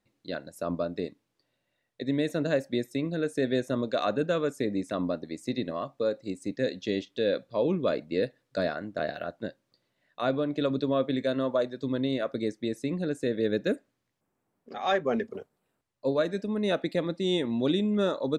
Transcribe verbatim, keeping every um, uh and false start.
යන්න සම්බන්ධයෙන්. ඉතින් මේ සඳහා එස් බී එස් සිංහල සේවය සමග අද දවසේදී සම්බන්ධ වී සිටිනවා පර්ත්හි සිට ජ්‍යෙෂ්ඨ පවුල් වෛද්‍ය ගයාන් දයාරත්න. ආයුබෝවන් කියලා ඔබතුමාව පිළිගන්නවා වෛද්‍යතුමනි අපගේ එස් බී එස් සිංහල සේවය වෙත. ආයුබෝවන් නිපුණ. ඔව් වෛද්‍යතුමනි අපි කැමති මුලින්ම ඔබ